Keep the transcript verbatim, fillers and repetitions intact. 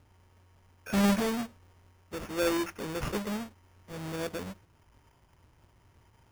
Cohen was raised in Michigan and Northern